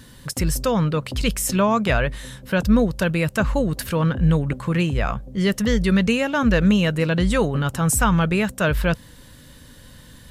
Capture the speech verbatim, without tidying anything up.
tillstånd och krigslagar för att motarbeta hot från Nordkorea. I ett videomeddelande meddelade Jon att han samarbetar för att